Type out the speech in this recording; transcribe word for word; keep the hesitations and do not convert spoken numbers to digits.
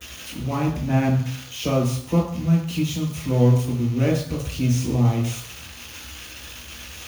white man shall scrub my kitchen floor for the rest of his life.